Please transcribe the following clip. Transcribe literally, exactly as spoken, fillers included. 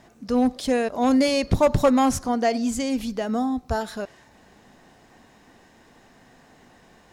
Donc euh, on est proprement scandalisé évidemment par... Euh,